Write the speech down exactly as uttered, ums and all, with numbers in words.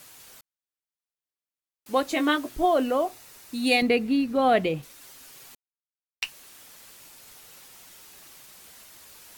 Boche mag polo, yiende gi gode.